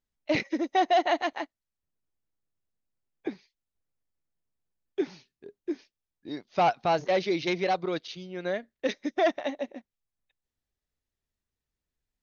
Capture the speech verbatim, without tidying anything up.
Fa- fazer a G G virar brotinho, né?